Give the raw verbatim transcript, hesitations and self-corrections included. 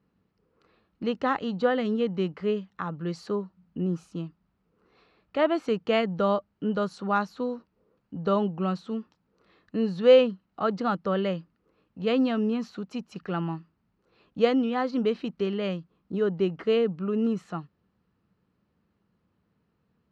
Lika ijɔ le nye degré abli só nisiɛ. Ke bese ke dɔ ndɔ sua su dɔ glɔ su nzue ɔjing ɔtɔ lɛ yɛ nyɛ miɛ su titi klamɔ yɛ nu yazhim be fite lɛ yo degré blu nisɔn.